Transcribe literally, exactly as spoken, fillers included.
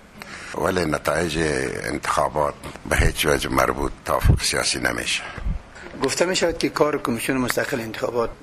ولی نتایج انتخابات به هیچ وجه مربوط توافق سیاسی نمیشه. گفته می شود که کار کمیسیون مستقل انتخابات